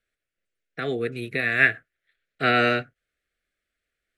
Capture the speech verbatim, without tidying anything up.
那我问你一个啊，呃，